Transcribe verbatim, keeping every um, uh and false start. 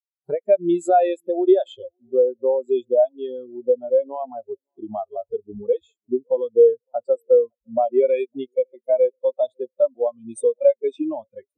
Cred că miza este uriașă. De douăzeci de ani U D M R nu a mai avut primar la Târgu Mureș, dincolo de această barieră etnică pe care tot așteptăm oamenii să o treacă și nu o trec.